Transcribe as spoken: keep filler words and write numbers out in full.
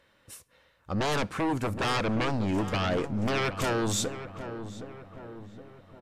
A man approved of God among you by miracles